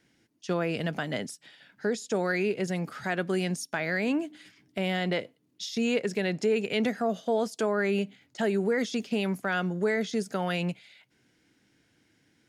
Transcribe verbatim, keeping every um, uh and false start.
joy, and abundance. Her story is incredibly inspiring, and she is going to dig into her whole story, tell you where she came from, where she's going.